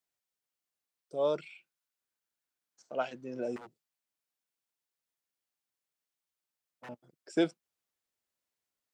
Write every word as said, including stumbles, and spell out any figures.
اختار صلاح الدين الأيوبي. كسبت.